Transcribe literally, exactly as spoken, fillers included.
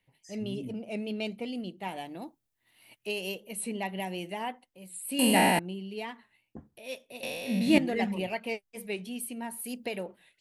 en mi, Sí, en, en mi mente limitada, ¿no? Eh, eh, sin la gravedad, eh, sin la familia, eh, eh, viendo la lejos. Tierra que es bellísima, sí, pero